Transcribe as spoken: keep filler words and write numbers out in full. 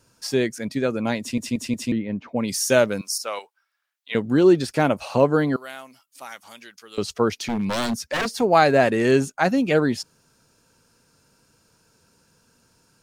six in two thousand nineteen and twenty-seven. So, you know, really just kind of hovering around five hundred for those first two months. As to why that is, I think every